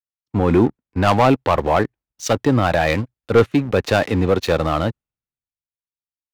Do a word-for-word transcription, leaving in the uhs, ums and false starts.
മോലു, നവാൽ പർവാൾ, സത്യനാരായൺ, റഫീഖ് ബച്ച എന്നിവർ ചേർന്നാണ്